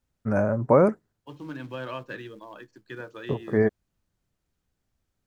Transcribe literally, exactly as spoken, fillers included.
امباير. اوتومان امباير، اه تقريبا، اه اكتب كده هتلاقيه. اوكي.